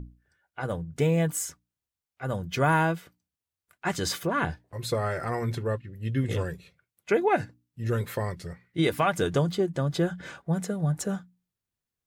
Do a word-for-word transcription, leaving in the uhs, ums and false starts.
I don't dance. I don't drive. I just fly. I'm sorry. I don't interrupt you. You do yeah. drink. Drink what? You drink Fanta. Yeah, Fanta. Don't you? Don't you? Wanta, wanta.